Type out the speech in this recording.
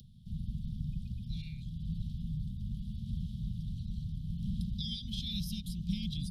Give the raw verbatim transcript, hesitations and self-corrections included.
Alright, I'm going to show you to set up some pages.